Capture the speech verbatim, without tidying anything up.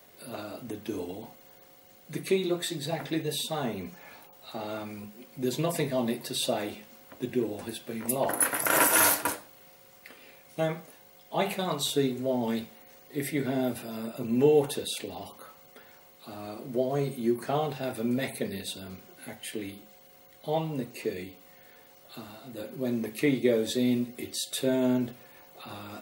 uh, the door, the key looks exactly the same. Um, there's nothing on it to say the door has been locked. Now, I can't see why, if you have a, a mortise lock, uh, why you can't have a mechanism actually on the key uh, that when the key goes in, it's turned, uh,